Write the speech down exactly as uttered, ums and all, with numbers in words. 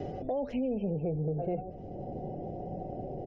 โอเค